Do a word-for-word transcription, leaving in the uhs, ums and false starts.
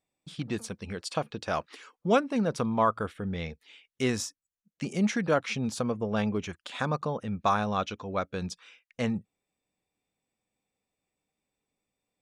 he did something here. It's tough to tell. One thing that's a marker for me is the introduction, some of the language of chemical and biological weapons, and